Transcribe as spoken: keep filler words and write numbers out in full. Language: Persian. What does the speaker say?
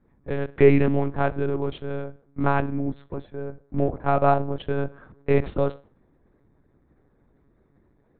غیر منتظره باشه، ملموس باشه، معتبر باشه، احساس